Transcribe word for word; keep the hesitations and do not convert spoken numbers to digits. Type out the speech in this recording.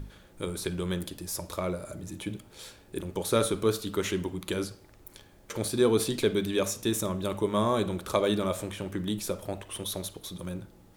Euh, c'est le domaine qui était central à, à mes études. Et donc pour ça, ce poste, il cochait beaucoup de cases. Je considère aussi que la biodiversité, c'est un bien commun, et donc travailler dans la fonction publique, ça prend tout son sens pour ce domaine.